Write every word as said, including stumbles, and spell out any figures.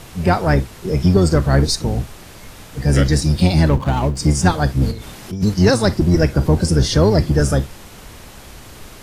got like, like he goes to a private school because okay. he just he can't handle crowds. He's not like me. He, he does like to be like the focus of the show. Like he does like